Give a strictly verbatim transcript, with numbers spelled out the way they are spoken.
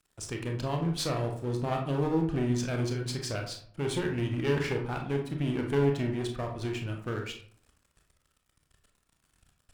As Dickon Tom himself was not a little pleased at his own success, for certainly the airship had looked to be a very dubious proposition at first.